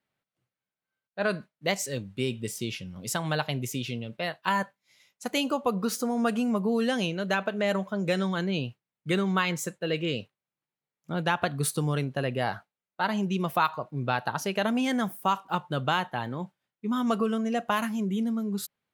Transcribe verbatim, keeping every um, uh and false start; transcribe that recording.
Pero that's a big decision, no? Isang malaking decision yun. Pero, at sa tingin ko, pag gusto mong maging magulang, eh, no? Dapat meron kang ganong ano eh. Ganong mindset talaga eh. No? Dapat gusto mo rin talaga. Para hindi ma-fuck up yung bata. Kasi karamihan ng fuck up na bata, no? Yung mga magulang nila parang hindi naman gusto.